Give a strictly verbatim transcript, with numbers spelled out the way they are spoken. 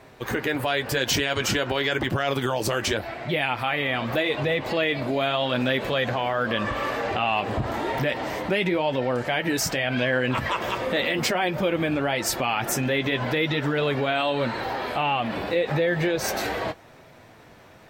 A quick invite to championship. Boy, you got to be proud of the girls, aren't you? Yeah, I am. They they played well and they played hard, and um, they they do all the work. I just stand there and and try and put them in the right spots, and they did they did really well. And um, it, they're just